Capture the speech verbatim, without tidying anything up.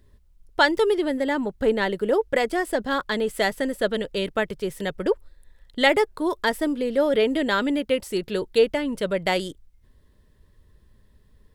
పంతొమ్మిది వందల ముప్పై నాలుగులో ప్రజాసభ అనే శాసనసభను ఏర్పాటు చేసినప్పుడు, లడఖ్కు అసెంబ్లీలో రెండు నామినేటెడ్ సీట్లు కేటాయించబడ్డాయి.